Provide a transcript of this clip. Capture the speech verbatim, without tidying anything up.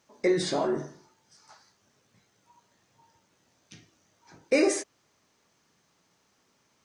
el sol. Es